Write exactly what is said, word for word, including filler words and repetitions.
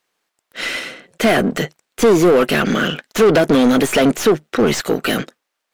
Ted, tio år gammal, trodde att någon hade slängt sopor i skogen.